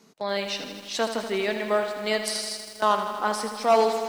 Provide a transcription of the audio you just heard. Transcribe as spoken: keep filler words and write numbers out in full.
explanation, just as the universe needs none as it travels